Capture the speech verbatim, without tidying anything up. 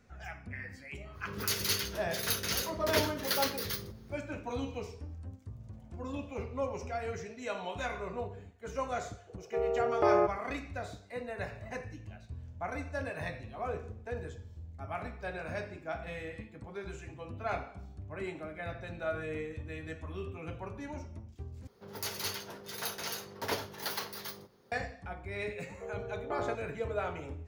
Que sí. Eh, pero tamén é moi importante estes produtos produtos novos que hai hoxe en día, modernos, non? Que son as, os que lle chaman as barritas energéticas. Barrita energética, vale? Entendes? A barrita energética eh, que podedes encontrar por aí en calquera tenda de, de, de produtos deportivos. É a que, a que máis energía me dá a mí.